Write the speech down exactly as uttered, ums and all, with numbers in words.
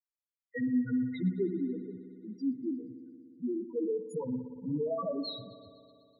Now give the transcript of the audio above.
En el quinto día, el título y el colofón no aparecen.